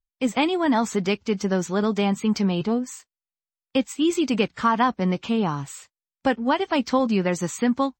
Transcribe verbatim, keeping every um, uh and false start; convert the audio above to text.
Is anyone else addicted to those little dancing tomatoes? It's easy to get caught up in the chaos. But what if I told you there's a simple,